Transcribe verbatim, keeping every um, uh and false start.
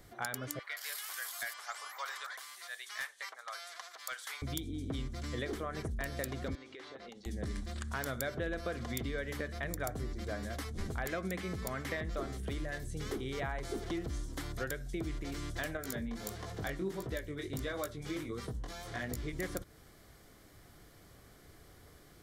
I am a second year student at Thakur College of Engineering and Technology, pursuing B E in Electronics and Telecommunication Engineering. I am a web developer, video editor and graphics designer. I love making content on freelancing, A I, skills, productivity and on many more. I do hope that you will enjoy watching videos and hit that subscribe